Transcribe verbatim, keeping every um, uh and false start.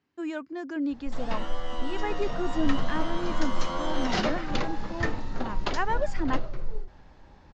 New York नोगोरनि गेजेराव बेबायदि गोजोन आरो निजोमथिखौ मोननो हागोनखौ माब्लाबाबो सानाखै।